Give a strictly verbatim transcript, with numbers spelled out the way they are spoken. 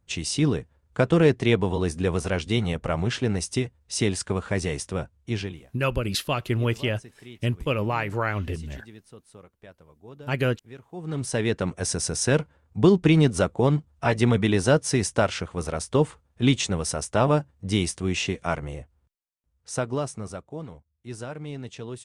чи силы, которая требовалась для возрождения промышленности, сельского хозяйства и жилья. Nobody's fucking with you and put a live round in there. I got... Верховным Советом СССР был принят закон о демобилизации старших возрастов личного состава действующей армии. Согласно закону, из армии началось